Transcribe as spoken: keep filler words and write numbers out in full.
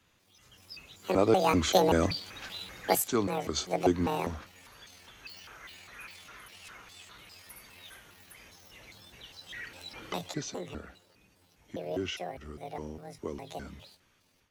Another young female was still nervous, the big male. By kissing her, he reassured her that all was well again.